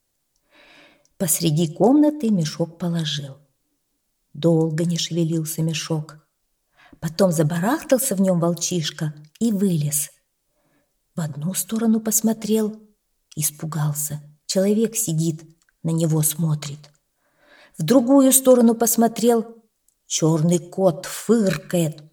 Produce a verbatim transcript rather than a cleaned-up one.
Посреди комнаты мешок положил. Долго не шевелился мешок. Потом забарахтался в нем волчишка и вылез. В одну сторону посмотрел, испугался. Человек сидит, на него смотрит. В другую сторону посмотрел, черный кот фыркает,